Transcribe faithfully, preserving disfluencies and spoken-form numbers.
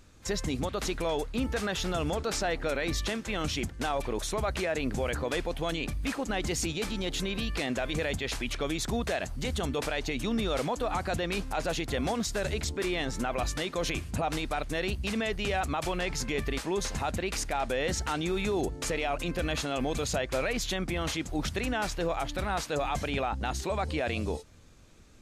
cestných motocyklov International Motorcycle Race Championship na okruh Slovakia Ring v Orechovej pod Honi. Vychutnajte si jedinečný víkend a vyhrajte špičkový skúter. Deťom doprajte Junior Moto Academy a zažite Monster Experience na vlastnej koži. Hlavní partneri Inmedia, Mabonex, gé tri plus, Hatrix, ká bé es a New U. Seriál International Motorcycle Race Championship už trinásteho a štrnásteho apríla na Slovakia Ringu.